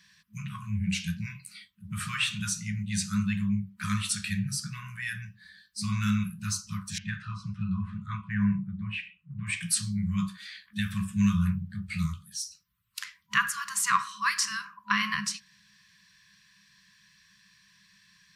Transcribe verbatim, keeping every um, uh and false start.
und auch in den Städten befürchten, dass eben diese Anregungen gar nicht zur Kenntnis genommen werden, sondern dass praktisch der Trassenverlauf von Amprion durch, durchgezogen wird, der von vornherein geplant ist. Dazu hat es ja auch heute einen Artikel